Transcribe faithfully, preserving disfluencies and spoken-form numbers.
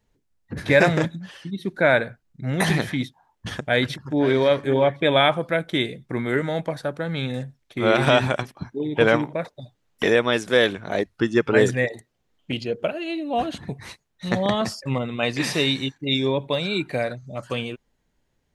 que era muito difícil, cara. Muito difícil. Aí, tipo, eu, eu apelava pra quê? Pro meu irmão passar pra mim, né? Que ele, ele Ele é, conseguiu passar. ele é mais velho, aí tu pedia pra Mas, ele. velho, pedia pra ele, lógico. Nossa, mano, mas esse aí, esse aí eu apanhei, cara. Apanhei.